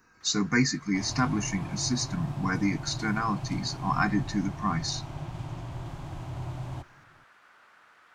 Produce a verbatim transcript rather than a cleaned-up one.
So basically establishing a system where the externalities are added to the price.